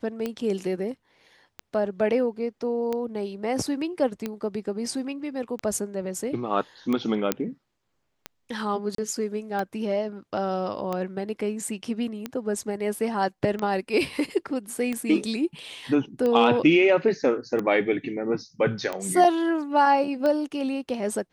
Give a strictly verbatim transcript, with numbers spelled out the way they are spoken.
बचपन में ही खेलते थे। पर बड़े हो गए तो नहीं। मैं स्विमिंग करती हूँ कभी कभी, स्विमिंग भी मेरे को पसंद है वैसे। तुम्हें हाथ में स्विमिंग आती है? हाँ मुझे स्विमिंग आती है, अ, और मैंने कहीं सीखी भी नहीं, तो बस मैंने ऐसे हाथ पैर मार के खुद से ही तुम सीख ली। बस तो आती है या फिर सर्वाइवल की मैं बस बच जाऊंगी? सर्वाइवल के लिए कह सकते